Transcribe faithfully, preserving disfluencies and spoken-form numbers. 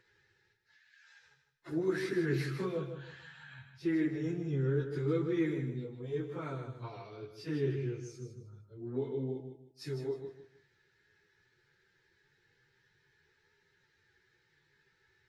不是说这个您女儿得病你就没办法了，这是怎么的？我我这我。